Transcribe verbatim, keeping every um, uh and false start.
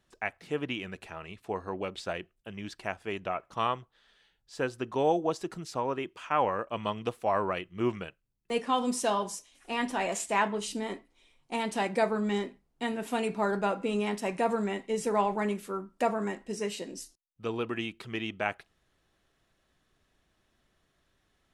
activity in the county for her website, a news cafe dot com, says the goal was to consolidate power among the far-right movement. They call themselves anti-establishment, anti-government, and the funny part about being anti-government is they're all running for government positions. The Liberty Committee backed